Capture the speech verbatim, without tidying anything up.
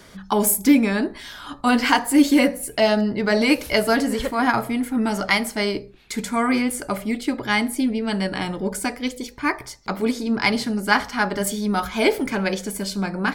aus Dingen und hat sich jetzt ähm, überlegt, er sollte sich vorher auf jeden Fall mal so ein, zwei Tutorials auf YouTube reinziehen, wie man denn einen Rucksack richtig packt. Obwohl ich ihm eigentlich schon gesagt habe, dass ich ihm auch helfen kann, weil ich das ja schon mal gemacht